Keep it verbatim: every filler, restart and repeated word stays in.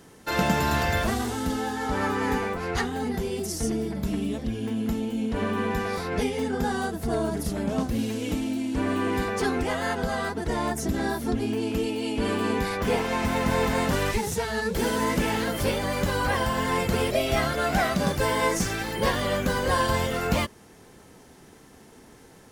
Enough for me, yeah, cause I'm good, yeah, I'm feeling alright, baby, I'm around the best night of my life.